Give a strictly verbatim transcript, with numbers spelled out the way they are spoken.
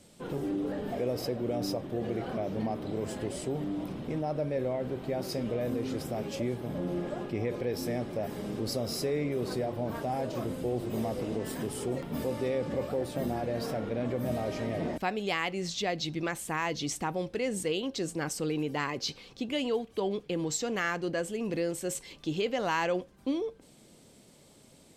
Pela segurança pública do Mato Grosso do Sul, e nada melhor do que a Assembleia Legislativa, que representa os anseios e a vontade do povo do Mato Grosso do Sul, poder proporcionar essa grande homenagem a ele. Familiares de Adib Massad estavam presentes na solenidade, que ganhou o tom emocionado das lembranças que revelaram um